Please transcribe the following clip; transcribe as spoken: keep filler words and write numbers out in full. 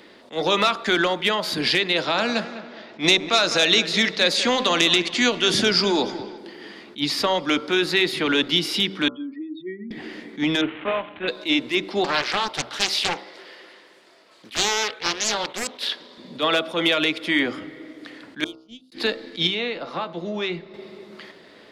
On remarque que l'ambiance générale n'est pas à l'exultation dans les lectures de ce jour. Il semble peser sur le disciple de Jésus une forte et décourageante pression. Dieu est mis en doute dans la première lecture. Le juste y est rabroué.